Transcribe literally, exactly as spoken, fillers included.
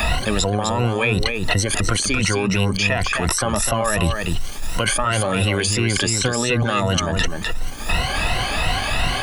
There was a long wait, as if the procedure were being checked with some authority. But finally he received a surly acknowledgement.